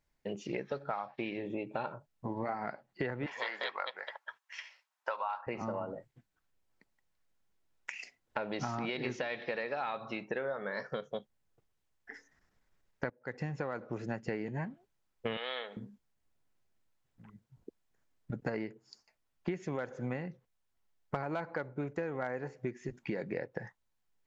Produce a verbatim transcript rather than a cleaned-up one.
ये तो काफी इजी था। वाह, यह भी सही जवाब है। तो अब आखिरी सवाल है, अब इस ये डिसाइड करेगा आप जीत रहे हो या मैं। तब कठिन सवाल पूछना चाहिए ना। हम्म बताइए, किस वर्ष में पहला कंप्यूटर वायरस विकसित किया गया था?